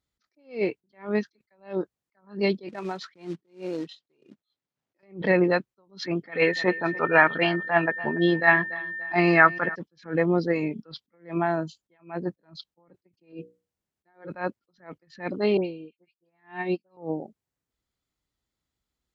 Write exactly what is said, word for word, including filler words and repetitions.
Es que ya ves que cada cada día llega más gente, este, en realidad todo se encarece, tanto la renta, la comida, eh, aparte, pues, hablemos de los problemas ya más de transporte que, la verdad, o sea, a pesar de de que ha habido